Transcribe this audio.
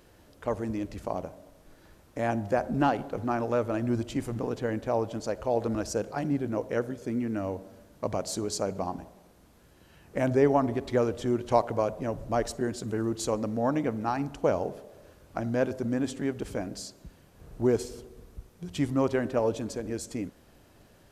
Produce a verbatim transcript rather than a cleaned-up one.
covering the Intifada. And that night of nine eleven, I knew the chief of military intelligence. I called him and I said, I need to know everything you know about suicide bombing. And they wanted to get together too to talk about, you know, my experience in Beirut. So on the morning of nine twelve, I met at the Ministry of Defense with the chief of military intelligence and his team.